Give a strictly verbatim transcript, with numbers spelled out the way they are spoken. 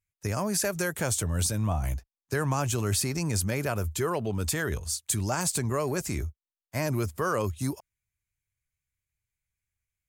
They always have their customers in mind. Their modular seating is made out of durable materials to last and grow with you. And with Burrow, you